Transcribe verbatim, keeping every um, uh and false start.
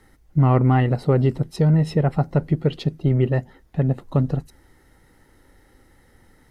Ma ormai la sua agitazione si era fatta più percettibile per le contrazioni.